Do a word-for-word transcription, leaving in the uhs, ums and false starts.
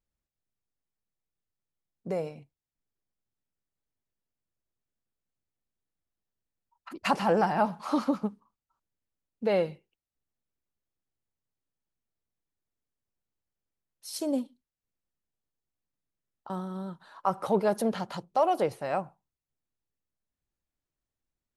네. 다 달라요? 네. 시내. 아, 아, 거기가 좀 다, 다 떨어져 있어요.